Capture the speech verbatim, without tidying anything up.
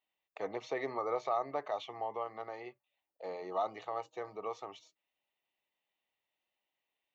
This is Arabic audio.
كان نفسي اجي المدرسة عندك عشان موضوع ان انا ايه، آه، يبقى عندي خمس ايام دراسة مش